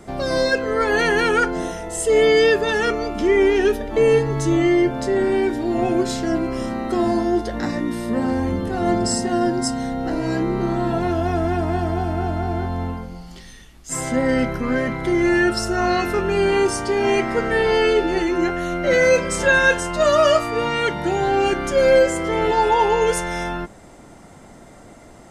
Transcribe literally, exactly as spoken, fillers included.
and rare, see them give in deep devotion gold and frankincense and myrrh. Sacred gifts of mystic meaning, incense doth the God disclose.